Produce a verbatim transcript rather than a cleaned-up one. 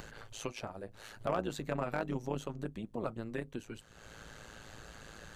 sociale. La radio si chiama Radio Voice of the People, abbiamo detto i suoi